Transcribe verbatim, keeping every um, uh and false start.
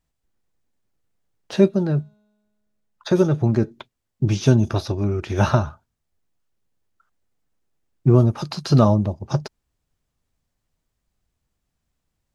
최근에, 최근에 본 게 미션 임파서블이라, 이번에 파트 투 나온다고, 파트